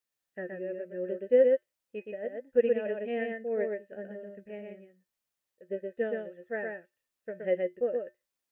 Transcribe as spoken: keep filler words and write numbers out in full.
Have you ever noticed it? He said, putting out his hand towards his unknown companion. This stone was cracked from head to foot.